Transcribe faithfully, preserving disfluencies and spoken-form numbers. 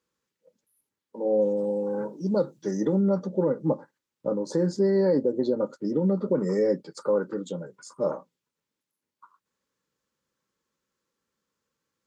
あの今っていろんなところに、まあ、あの生成 エーアイ だけじゃなくていろんなところに エーアイ って使われてるじゃないですか。